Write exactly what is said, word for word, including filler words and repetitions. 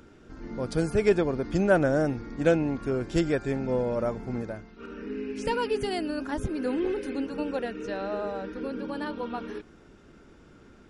뭐 전 세계적으로도 빛나는 이런 그 계기가 된 거라고 봅니다. 시작하기 전에는 가슴이 너무너무 두근두근거렸죠. 두근두근하고 막